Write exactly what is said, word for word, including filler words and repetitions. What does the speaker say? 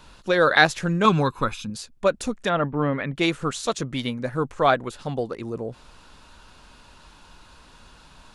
Blair asked her no more questions, but took down a broom and gave her such a beating that her pride was humbled a little.